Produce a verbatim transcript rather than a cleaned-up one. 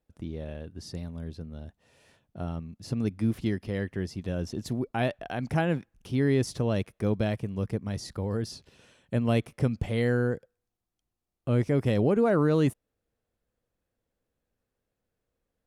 the uh, the Sandlers and the um, some of the goofier characters he does. It's I I'm kind of curious to like go back and look at my scores and like compare. Like, okay, what do I really? Th-